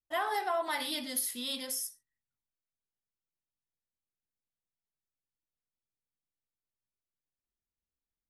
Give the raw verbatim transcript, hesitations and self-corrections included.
para levar o marido e os filhos.